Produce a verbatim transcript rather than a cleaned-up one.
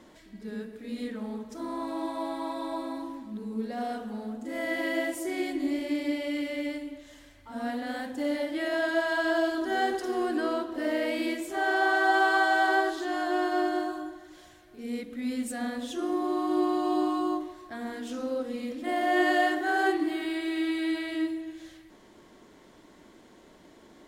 Depuis longtemps, nous l'avons dessiné à l'intérieur de tous nos paysages. Et puis un jour, un jour il est